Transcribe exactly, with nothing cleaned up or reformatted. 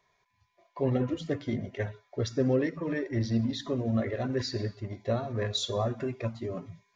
Con la giusta chimica, queste molecole esibiscono una grande selettività verso altri cationi.